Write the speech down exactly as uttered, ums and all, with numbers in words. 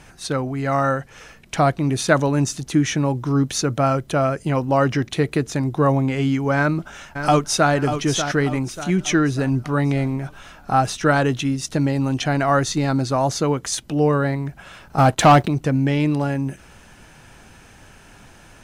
So we are talking to several institutional groups about, uh, you know, larger tickets and growing A U M outside of outside, just trading outside, futures outside, and bringing uh, strategies to mainland China. R C M is also exploring uh, talking to mainland